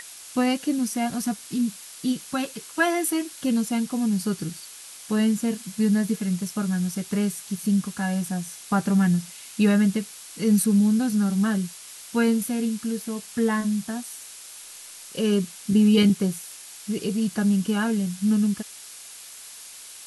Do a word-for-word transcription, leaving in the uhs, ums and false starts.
Puede que no sean, o sea, y, y puede, puede ser que no sean como nosotros. Pueden ser de unas diferentes formas, no sé, tres, qui- cinco cabezas, cuatro manos. Y obviamente en su mundo es normal. Pueden ser incluso plantas eh, vivientes y, y también que hablen. Uno nunca